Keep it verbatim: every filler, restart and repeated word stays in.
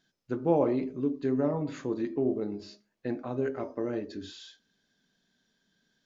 The boy looked around for the organs and other apparatus.